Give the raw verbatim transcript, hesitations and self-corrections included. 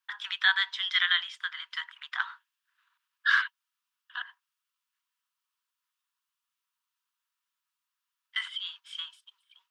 Attività da aggiungere alla lista delle tue attività. Sì, sì, sì, sì.